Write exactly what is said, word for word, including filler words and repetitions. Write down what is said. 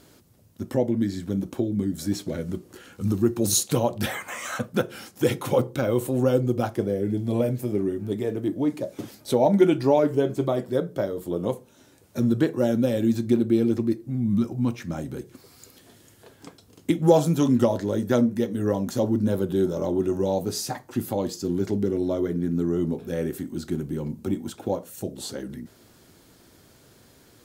The problem is, is when the pool moves this way and the and the ripples start down, they're quite powerful round the back of there, and in the length of the room they're getting a bit weaker. So I'm going to drive them to make them powerful enough, and the bit round there is going to be a little bit, mm, little much maybe. It wasn't ungodly, don't get me wrong, because I would never do that. I would have rather sacrificed a little bit of low end in the room up there if it was going to be on, but it was quite full sounding.